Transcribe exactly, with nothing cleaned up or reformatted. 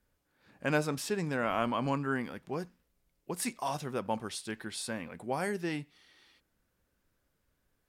And as I'm sitting there, I'm I'm wondering, like, what what's the author of that bumper sticker saying? Like, why are they